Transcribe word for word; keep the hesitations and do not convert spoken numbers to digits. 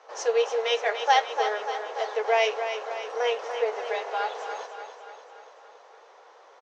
So we can make our platform at the right length for the bread box.